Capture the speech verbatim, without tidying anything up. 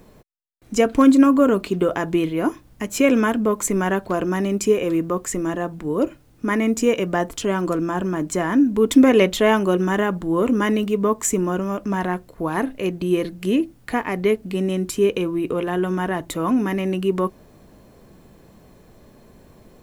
Japuonj nogoro kido abiriyo, achiel mar boksi marakwar manentie ewi boksi marabuor manentie e bath triangle mar majan but mbele triangle marabuor manigi boksi moro marakwar e diergi ka adek gi nentie ewi olalo maratong' manenigi boksi